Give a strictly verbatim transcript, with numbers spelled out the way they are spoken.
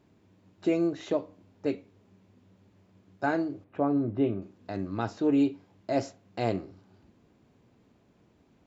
Chng Seok Tin Tan Chuan Jin and Masuri S N